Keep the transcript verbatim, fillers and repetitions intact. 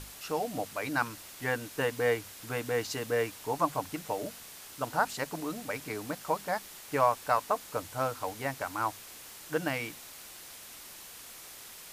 số một bảy năm trên T B V B C B của Văn phòng Chính phủ, Đồng Tháp sẽ cung ứng bảy triệu mét khối cát cho cao tốc Cần Thơ - Hậu Giang - Cà Mau. Đến nay,